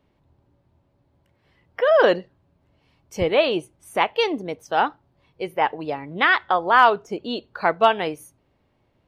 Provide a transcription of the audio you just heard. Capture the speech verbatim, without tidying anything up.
Good. Today's second mitzvah is that we are not allowed to eat karbanos